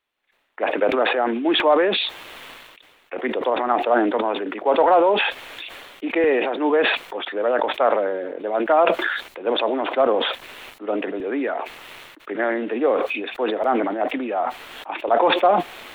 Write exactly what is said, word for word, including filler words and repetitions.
que las temperaturas sean muy suaves, repito, todas las semanas estarán en torno a los veinticuatro grados, y que esas nubes pues le vaya a costar eh, levantar. Tendremos algunos claros durante el mediodía, primero en el interior y después llegarán de manera tímida hasta la costa,